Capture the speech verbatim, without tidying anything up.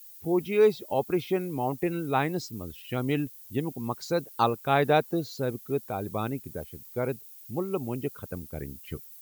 فوجی ٲسۍ آپریشن ماؤنٹین لائنس منٛز شٲمِل، ییٚمیُک مقصد القاعدہ تہٕ سٲبقہٕ طالبانٕکۍ دہشت گرد مُلہٕ موٚنٛجہِ ختم کرٕنۍ چھِ۔